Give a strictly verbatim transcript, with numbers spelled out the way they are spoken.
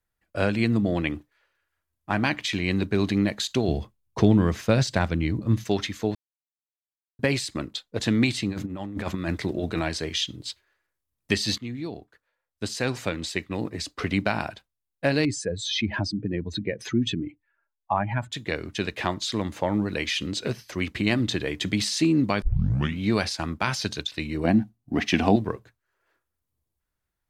Early in the morning. I'm actually in the building next door, corner of First Avenue and forty-fourth. Basement at a meeting of non-governmental organizations. This is New York. The cell phone signal is pretty bad. L A says she hasn't been able to get through to me. I have to go to the Council on Foreign Relations at three p.m. today to be seen by the U S Ambassador to the U N, Richard Holbrooke.